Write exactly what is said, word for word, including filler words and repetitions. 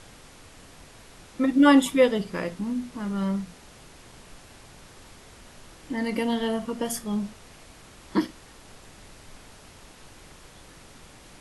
Mit neuen Schwierigkeiten, aber eine generelle Verbesserung.